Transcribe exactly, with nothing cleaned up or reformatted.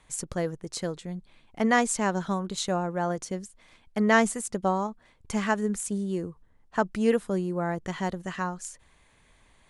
to play with the children, and nice to have a home to show our relatives, and nicest of all, to have them see you, how beautiful you are at the head of the house.